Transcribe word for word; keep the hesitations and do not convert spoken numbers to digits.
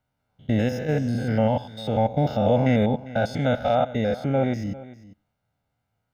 Les espèces de ce genre se rencontrent à Bornéo, à Sumatra et à Sulawesi.